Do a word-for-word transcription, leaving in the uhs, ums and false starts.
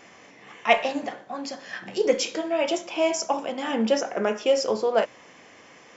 I end up on I eat the chicken right just tears off and then I'm just my tears also like